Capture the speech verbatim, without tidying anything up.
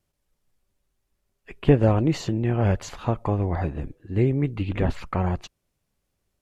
Akka daɣen i s-nniɣ ahat txaqeḍ weḥd-m, daymi i d-gliɣ s tqerɛet.